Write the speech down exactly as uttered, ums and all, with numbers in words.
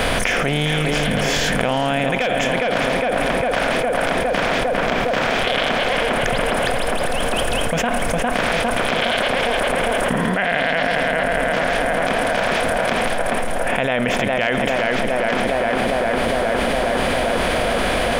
trees and sky and a goat, a goat, a goat, a goat, a goat, a goat, a goat, a goat. What's that? What's that? What's that? Hello, Mister Goat. Hello, Mister Goat.